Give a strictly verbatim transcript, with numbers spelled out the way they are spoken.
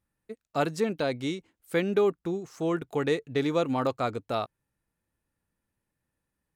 ಅರ್ಜೆಂಟಾಗಿ ಫೆ಼ಂಡೊ two fold ಕೊಡೆ deliver ಮಾಡೋಕ್ಕಾಗತ್ತಾ?